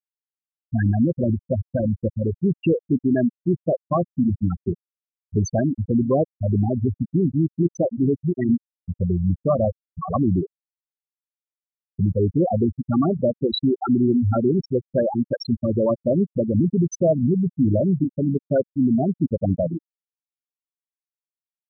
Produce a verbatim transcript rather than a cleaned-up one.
Mananya telah disahkan kepada pucuk pimpinan pusat parti masing-masing. Keputusan akan dibuat pada majlis tinggi pusat D H B N pada mesyuarat malam ini. Sementara itu, ada Camat Datuk Seri Amrul Harun selesai angkat sumpah jawatan sebagai Menteri Besar Negeri Sembilan di Kalimantan Timur nanti petang tadi.